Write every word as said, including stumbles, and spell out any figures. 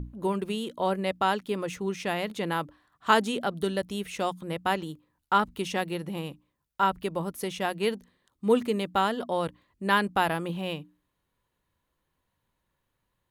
गोंडवी और नेपाल के मशहूर शायर जनाब हाजी अब्दुल लतीफ़ शौक़ नेपाली आपके शागिर्द हैं। आपके बहुत से शागिर्द मुल्क नेपाल और नानपारा में हैं।